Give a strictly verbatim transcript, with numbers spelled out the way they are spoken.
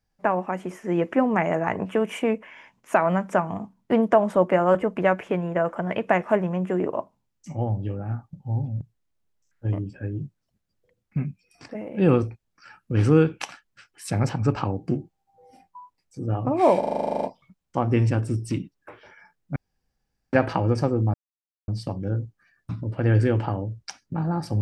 到的话，其实也不用买了啦，你就去找那种运动手表了，就比较便宜的，可能一百块里面就有哦。哦，有啦，哦，可以可以，嗯，因为对，我我也是想要尝试跑步，知道哦，锻炼一下自己，要跑就算是蛮爽的。我朋友也是有跑马拉松。